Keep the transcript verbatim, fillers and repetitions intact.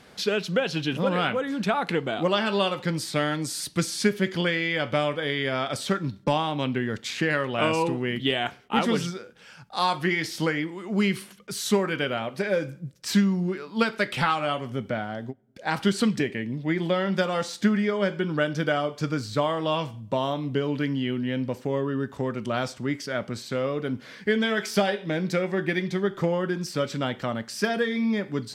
Such messages. What, right. are, what are you talking about? Well, I had a lot of concerns, specifically about a uh, a certain bomb under your chair last oh, week. Yeah, which I was, was obviously we've sorted it out uh, to let the cat out of the bag. After some digging, we learned that our studio had been rented out to the Zarlov Bomb Building Union before we recorded last week's episode, and in their excitement over getting to record in such an iconic setting, it would